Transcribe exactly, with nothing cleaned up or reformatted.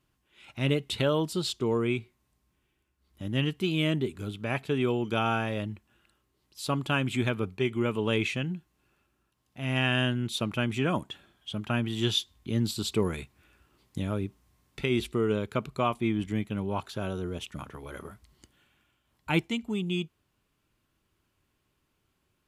And it tells a story. And then at the end, it goes back to the old guy, and sometimes you have a big revelation, and sometimes you don't. Sometimes it just ends the story. You know, he pays for a cup of coffee he was drinking and walks out of the restaurant or whatever. I think we need